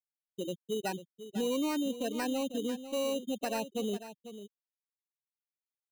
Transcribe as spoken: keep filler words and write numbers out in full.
que les digan, me uno a mis hermanos en esto separaciones.